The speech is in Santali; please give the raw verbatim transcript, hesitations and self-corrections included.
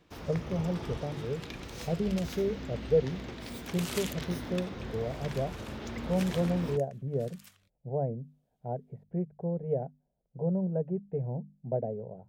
alkohol ᱪᱮᱛᱟᱱ ᱨᱮ ᱟᱹᱰᱤ ᱱᱟᱥᱮ ᱟᱵᱜᱟᱹᱨᱤ ᱥᱩᱞᱠᱚ ᱠᱷᱟᱹᱛᱤᱨ ᱛᱮ ᱜᱳᱣᱟ ᱟᱡᱟᱜ ᱠᱚᱢ ᱜᱚᱱᱚᱝ ᱨᱮᱭᱟᱜ ᱵᱤᱭᱟᱨ, ᱳᱣᱟᱭᱤᱱ ᱟᱨ ᱥᱯᱤᱨᱤᱴ ᱠᱚ ᱨᱮᱭᱟᱜ ᱜᱚᱱᱚᱝ ᱞᱟᱹᱜᱤᱫ ᱛᱮᱦᱚᱸ ᱵᱟᱰᱟᱭᱚᱜᱼᱟ।